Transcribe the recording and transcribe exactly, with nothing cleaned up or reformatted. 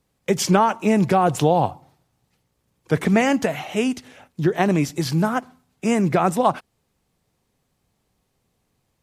It's not in God's law. The command to hate your enemies is not in God's law.